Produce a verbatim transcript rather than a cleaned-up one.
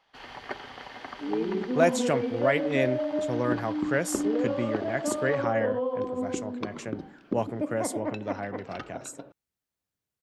Let's jump right in to learn how Chris could be your next great hire and professional connection. Welcome, Chris. Welcome to the Hire Me podcast.